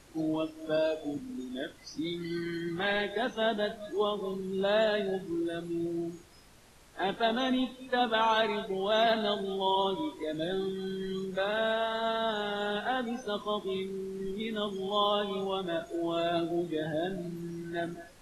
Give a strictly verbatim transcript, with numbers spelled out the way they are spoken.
توفى كل نفس ما كسبت وهم لا يظلمون أفمن اتبع رضوان الله كمن باء بسخط من الله ومأواه جهنم